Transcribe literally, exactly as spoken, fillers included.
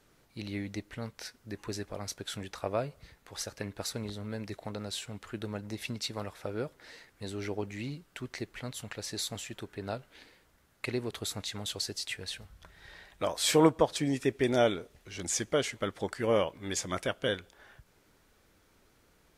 Il y a eu des plaintes déposées par l'inspection du travail. Pour certaines personnes, ils ont même des condamnations prud'homales définitives en leur faveur. Mais aujourd'hui, toutes les plaintes sont classées sans suite au pénal. Quel est votre sentiment sur cette situation ? Alors, sur l'opportunité pénale, je ne sais pas, je ne suis pas le procureur, mais ça m'interpelle.